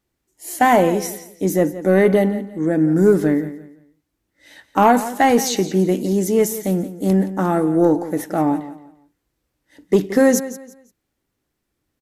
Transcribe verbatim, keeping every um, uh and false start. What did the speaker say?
Faith is a burden remover. Our faith should be the easiest thing in our walk with God. Because